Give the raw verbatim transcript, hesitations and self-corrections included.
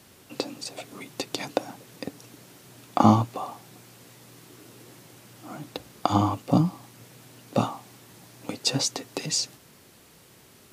Since if you read together, it's aber. Right? Aber, ba. We just did this